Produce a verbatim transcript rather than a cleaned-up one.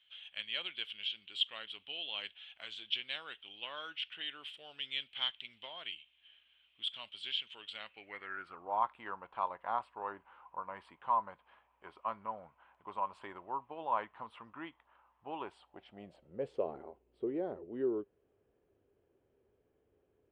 And the other definition describes a bolide as a generic large crater-forming impacting body, whose composition, for example, whether it is a rocky or metallic asteroid or an icy comet, is unknown. It goes on to say the word bolide comes from Greek bolis, which means missile. So yeah, we are